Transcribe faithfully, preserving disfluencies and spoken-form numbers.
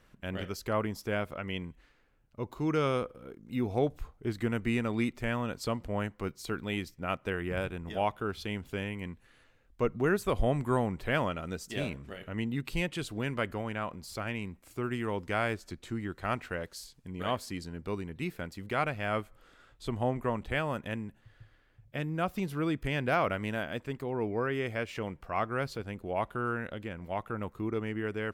And right. to the scouting staff, I mean, Okudah, you hope, is going to be an elite talent at some point, but certainly he's not there yet. And yep. Walker, same thing. And But where's the homegrown talent on this team? Yeah, right. I mean, you can't just win by going out and signing thirty-year-old guys to two-year contracts in the right. offseason and building a defense. You've got to have some homegrown talent, and and nothing's really panned out. I mean, I, I think Oruwariye has shown progress. I think Walker, again, Walker and Okudah maybe are there.